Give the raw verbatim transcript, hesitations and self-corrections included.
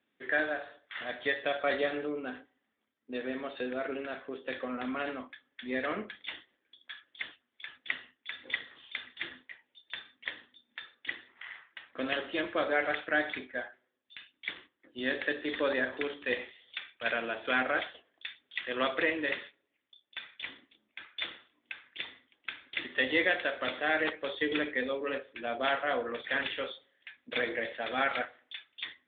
Aquí está fallando una. Debemos de darle un ajuste con la mano. ¿Vieron? Con el tiempo agarras práctica. Y este tipo de ajuste para las barras te lo aprendes. Si te llegas a pasar, es posible que dobles la barra o los ganchos regresabarras.